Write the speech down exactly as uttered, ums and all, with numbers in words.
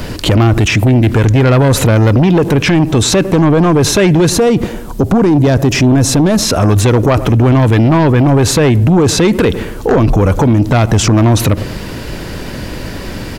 Chiamateci quindi per dire la vostra al mille trecento sette nove nove sei due sei oppure inviateci un sms allo zero quattro due nove nove nove sei due sei tre o ancora commentate sulla nostra